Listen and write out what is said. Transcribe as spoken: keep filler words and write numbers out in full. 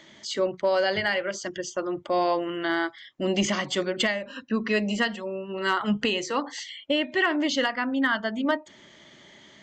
un po' ad allenare, però è sempre stato un po' un, un disagio, per- cioè più che un disagio una- un peso, e però invece la camminata di mattina